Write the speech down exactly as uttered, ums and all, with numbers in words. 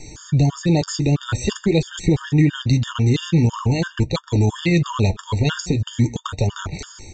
Dans un accident de circulation survenu lundi dernier, non loin de Carolo et dans la province du Haut-Katanga.